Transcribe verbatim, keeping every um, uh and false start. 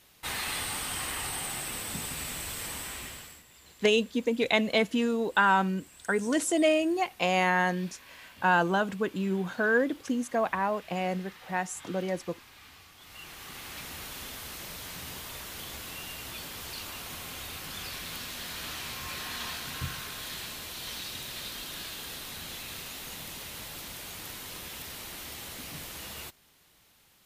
Thank you, thank you. And if you um, are listening and uh, loved what you heard, please go out and request Loria's book.